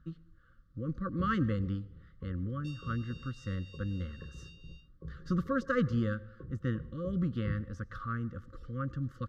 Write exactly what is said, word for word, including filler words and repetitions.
one part mind-bendy, and one hundred percent bananas. So the first idea is that it all began as a kind of quantum fluctuation.